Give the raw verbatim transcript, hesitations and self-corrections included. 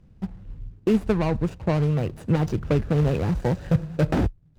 is the Rollbush Quality Meats Magic Weekly Meat Raffle.